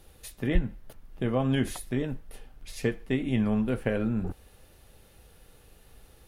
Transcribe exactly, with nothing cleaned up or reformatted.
Strint. Det var nustrint. Sett det innunder fellen.